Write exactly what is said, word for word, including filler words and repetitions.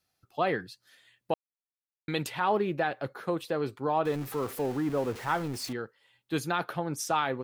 players. But the mentality that a coach that was brought in for a full rebuild is having this year does not coincide with